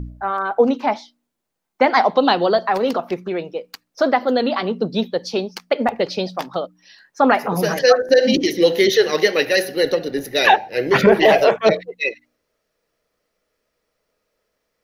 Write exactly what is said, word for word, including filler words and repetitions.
uh, only cash. Then I open my wallet, I only got fifty ringgit. So definitely I need to give the change, take back the change from her. So I'm like, oh so my send, send me his location. I'll get my guys to go and talk to this guy and make sure he has a